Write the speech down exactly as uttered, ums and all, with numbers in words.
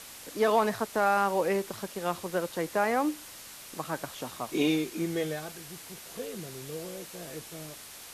ירון, איך אתה רואה את החקירה החוזרת שהייתה היום? ואחר כך שחר. היא מלאה בוויכוחים, אני לא רואה את ה...